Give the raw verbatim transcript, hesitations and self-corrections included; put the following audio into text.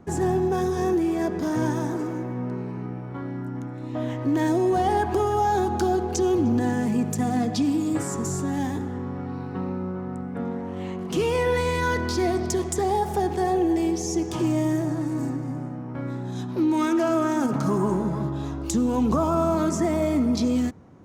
Zamani hapa na uwepo wako tunahitaji sasa. Kilio chetu tafadhali sikia, mwanga wako tuongoze njia.